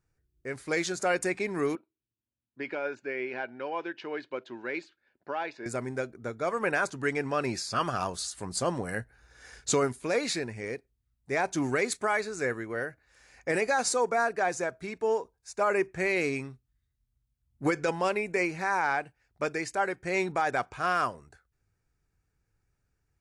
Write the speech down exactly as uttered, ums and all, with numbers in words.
inflation started taking root because they had no other choice but to raise prices. I mean, the, the government has to bring in money somehow from somewhere. So inflation hit. They had to raise prices everywhere. And it got so bad, guys, that people started paying with the money they had, but they started paying by the pound.